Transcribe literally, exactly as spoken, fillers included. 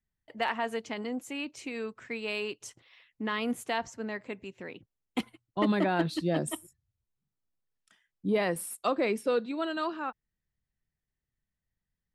that has a tendency to create nine steps when there could be three. Oh my gosh. Yes. Yes. Okay. So do you want to know how